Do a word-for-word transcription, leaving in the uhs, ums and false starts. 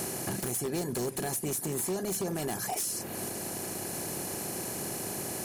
recibiendo otras distinciones y homenajes.